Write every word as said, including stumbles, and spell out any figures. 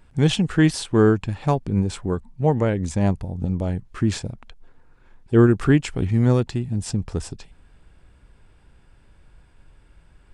The mission priests were to help in this work more by example than by precept. They were to preach by humility and simplicity.